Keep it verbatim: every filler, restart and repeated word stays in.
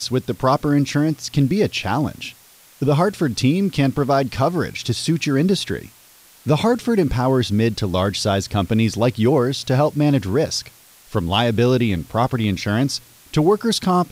with the proper insurance can be a challenge. The Hartford team can provide coverage to suit your industry. The Hartford empowers mid to large-size companies like yours to help manage risk, from liability and property insurance to workers' comp